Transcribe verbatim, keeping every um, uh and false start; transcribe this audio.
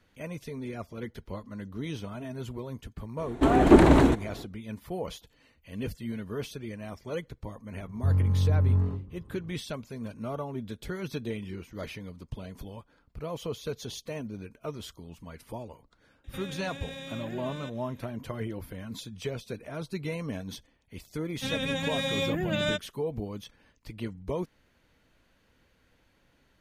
Anything the athletic department agrees on and is willing to promote, marketing has to be enforced. And if the university and athletic department have marketing savvy, it could be something that not only deters the dangerous rushing of the playing floor, but also sets a standard that other schools might follow. For example, an alum and longtime Tar Heel fan suggests that as the game ends, a thirty-second clock goes up on the big scoreboards to give both